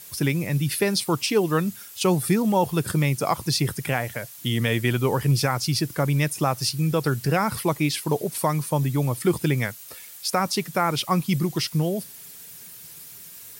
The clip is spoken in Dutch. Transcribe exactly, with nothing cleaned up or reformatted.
en Defence for Children zoveel mogelijk gemeenten achter zich te krijgen. Hiermee willen de organisaties het kabinet laten zien dat er draagvlak is voor de opvang van de jonge vluchtelingen. Staatssecretaris Ankie Broekers-Knol